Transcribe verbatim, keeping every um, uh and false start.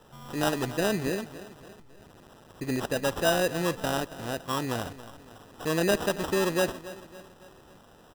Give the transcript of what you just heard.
So now that we're done here, we can just step outside and we're back at on ramp. So in the next episode of Let's